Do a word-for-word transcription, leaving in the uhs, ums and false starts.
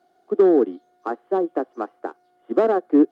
通り発車いたしました。しばらく